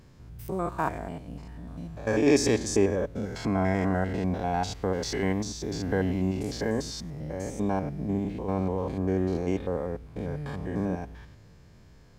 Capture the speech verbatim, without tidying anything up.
It is safe to say that my American diaspora experience is a very unique experience. Uh, not many people in the world can really relate or, you know, agree with that.